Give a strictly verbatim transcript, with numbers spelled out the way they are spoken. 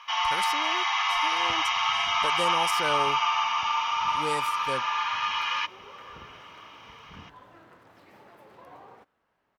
personally can't, but then also with the